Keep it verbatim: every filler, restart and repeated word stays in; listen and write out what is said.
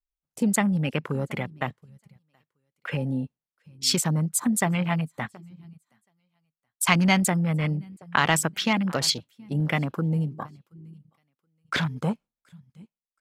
팀장님에게 보여드렸다. 괜히 시선은 천장을 향했다. 잔인한 장면은 알아서 피하는 것이 인간의 본능인 법. 그런데